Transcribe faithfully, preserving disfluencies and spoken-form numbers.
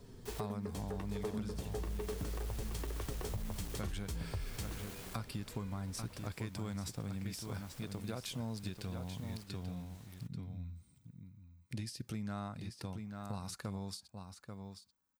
ale ho niekde brzdí. Takže, takže aký je tvoj mindset, aký aké je tvoje nastavenie mysle? Je to vďačnosť, je to, je to, je to disciplína, je to láskavosť, láskavosť.